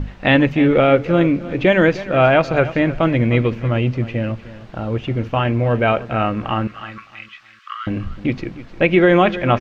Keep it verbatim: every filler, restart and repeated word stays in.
And if you are uh, feeling generous, uh, I also have fan funding enabled for my YouTube channel, uh, which you can find more about um, on my page on YouTube. Thank you very much, and I'll